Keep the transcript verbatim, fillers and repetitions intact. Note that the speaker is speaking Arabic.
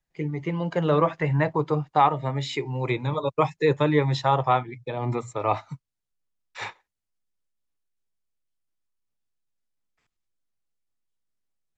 كلمتين ممكن لو رحت هناك وتهت أعرف أمشي أموري، إنما لو رحت إيطاليا مش هعرف أعمل الكلام ده الصراحة.